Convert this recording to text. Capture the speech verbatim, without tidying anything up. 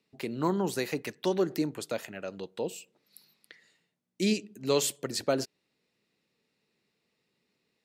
que no nos deja y que todo el tiempo está generando tos. Y los principales